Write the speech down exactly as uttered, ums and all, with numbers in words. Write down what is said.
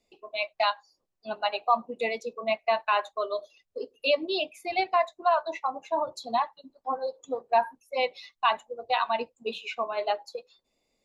কোনো একটা মানে কম্পিউটারে যে কোনো একটা কাজ বলো, এমনি এক্সেলের কাজগুলো অত সমস্যা হচ্ছে না, কিন্তু ধরো একটু গ্রাফিক্সের কাজগুলোতে আমার একটু বেশি সময় লাগছে।